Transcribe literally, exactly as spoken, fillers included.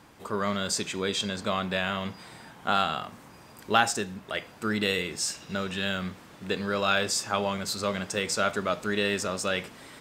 Corona situation has gone down. Uh, lasted like three days, no gym. Didn't realize how long this was all going to take. So after about three days, I was like,